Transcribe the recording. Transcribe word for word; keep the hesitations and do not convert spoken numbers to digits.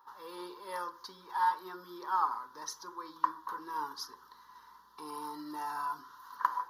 A L T I M E R. That's the way you pronounce it. And uh,